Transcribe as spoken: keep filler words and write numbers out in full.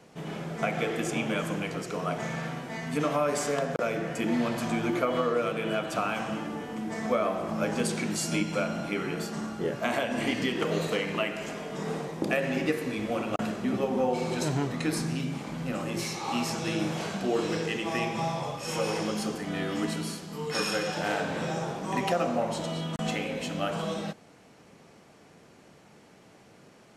I get this email from Nicholas going like, you know how I said that I didn't want to do the cover and I didn't have time? Well, I just couldn't sleep, and here it is. Yeah. And he did the whole thing, like, and he definitely wanted like a new logo, just mm-hmm. because he, you know, he's easily bored with anything, so he wanted something new, which was perfect, and it kind of marks change, and like,